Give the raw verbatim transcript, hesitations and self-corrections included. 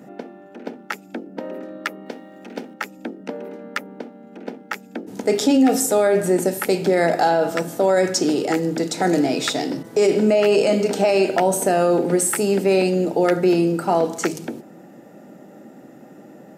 The King of Swords is a figure of authority and determination. It may indicate also receiving or being called to